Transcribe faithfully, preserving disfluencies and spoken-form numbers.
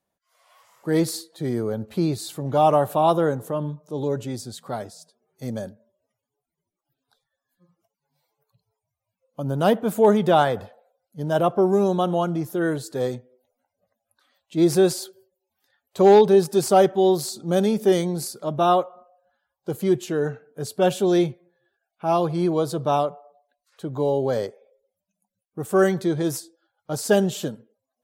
Grace to you and peace from God our Father and from the Lord Jesus Christ. Amen. On the night before he died, in that upper room on Maundy Thursday, Jesus told his disciples many things about the future, especially how he was about to go away, referring to his ascension